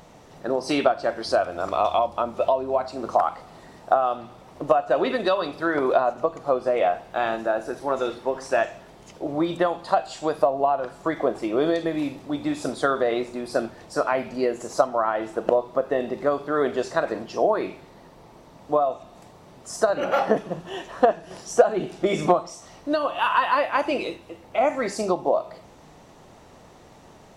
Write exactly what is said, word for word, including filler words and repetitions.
And we'll see about chapter seven. I'm, I'll, I'm, I'll be watching the clock. Um, but uh, we've been going through uh, the book of Hosea, and uh, so it's one of those books that we don't touch with a lot of frequency. We, maybe we do some surveys, do some, some ideas to summarize the book, but then to go through and just kind of enjoy, well, study. study these books. No, I, I, I think every single book